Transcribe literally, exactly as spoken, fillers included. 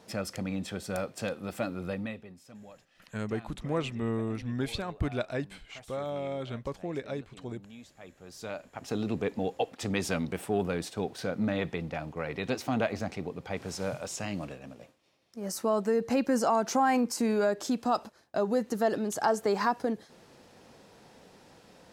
Euh, bah écoute, moi je me, je me méfie un peu de la hype. Je suis pas, j'aime pas trop les hype autour des. Perhaps a little bit more optimism before those talks uh, may have been downgraded. Let's find out exactly what the papers are, are saying on it, Emily. Yes, well, the papers are trying to uh, keep up uh, with developments as they happen.